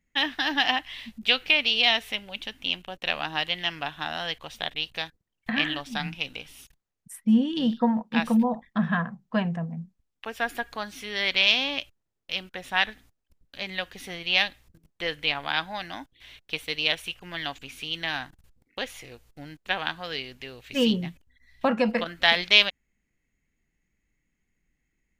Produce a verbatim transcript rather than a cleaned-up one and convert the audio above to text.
Yo quería hace mucho tiempo trabajar en la Embajada de Costa Rica en Ah, Los Ángeles sí, y y cómo, y hasta, cómo, ajá, cuéntame. pues hasta consideré empezar en lo que se diría desde abajo, ¿no? Que sería así como en la oficina, pues eh, un trabajo de, de oficina, Sí, porque, pe- con tal de